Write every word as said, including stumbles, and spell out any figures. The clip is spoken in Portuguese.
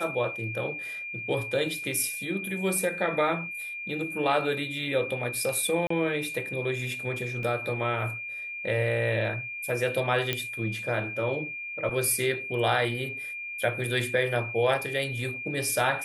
sabota. Então, é importante ter esse filtro e você acabar indo para o lado ali de automatizações, tecnologias que vão te ajudar a tomar, é, fazer a tomada de atitude, cara. Então, para você pular aí, já com os dois pés na porta, eu já indico começar.